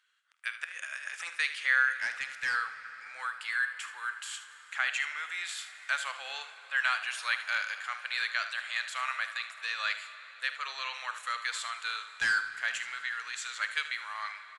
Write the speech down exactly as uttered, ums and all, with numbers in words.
They, I think they care. I think they're more geared towards kaiju movies as a whole. They're not just like a, a company that got their hands on them. I think they like they put a little more focus onto their kaiju movie releases. I could be wrong.